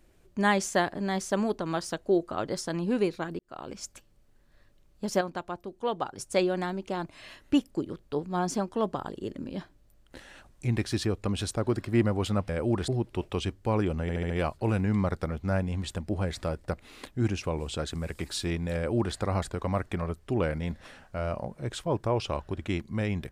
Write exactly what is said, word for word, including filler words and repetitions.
näissä, näissä muutamassa kuukaudessa niin hyvin radikaalisti. Ja se on tapahtunut globaalisti. Se ei ole enää mikään pikkujuttu, vaan se on globaali ilmiö. Indeksisijoittamisesta on kuitenkin viime vuosina uudestaan puhuttu tosi paljon ja, ja olen ymmärtänyt näin ihmisten puheista, että Yhdysvalloissa esimerkiksi uudesta rahasta, joka markkinoille tulee, niin äh, eikö valtaosa kuitenkin me indeksi?